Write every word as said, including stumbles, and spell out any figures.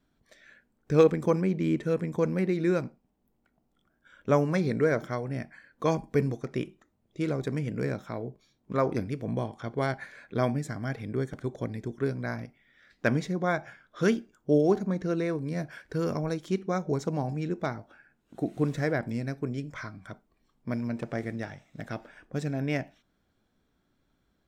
เธอเป็นคนไม่ดีเธอเป็นคนไม่ได้เรื่องเราไม่เห็นด้วยกับเขาเนี่ยก็เป็นปกติที่เราจะไม่เห็นด้วยกับเขาเราอย่างที่ผมบอกครับว่าเราไม่สามารถเห็นด้วยกับทุกคนในทุกเรื่องได้แต่ไม่ใช่ว่าเฮ้ยโอ้ทำไมเธอเลวอย่างเงี้ยเธอเอาอะไรคิดว่าหัวสมองมีหรือเปล่าคุณใช้แบบนี้นะคุณยิ่งพังครับมันมันจะไปกันใหญ่นะครับเพราะฉะนั้นเนี่ย